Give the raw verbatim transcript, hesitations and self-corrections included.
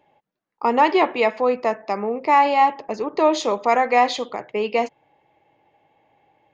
A nagyapja folytatta munkáját, az utolsó faragásokat végezte,